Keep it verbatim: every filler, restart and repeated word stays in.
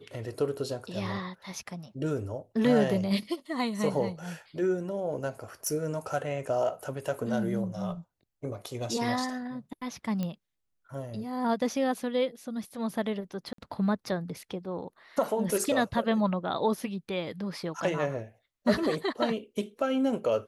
え、レトルトじゃなくいてあの、やー、確かに。ルーの、ルーはい。でね。はいはいはいそはい。う、ルーのなんか普通のカレーが食べたくうんなるような、うんうん。今気がいしましたね。やー、確かに。はい。いやー、私がそれ、その質問されるとちょっと困っちゃうんですけど、あ、なんか好本当ですか？きな食べ物が多すぎてどうしようはいはいかな。はい。あ、でもいっぱいいっぱいなんか